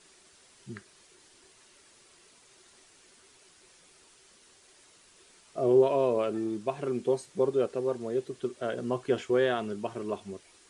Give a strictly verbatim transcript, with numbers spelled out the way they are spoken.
هو اه البحر المتوسط برضو يعتبر ميته بتبقى نقية شوية عن البحر الأحمر.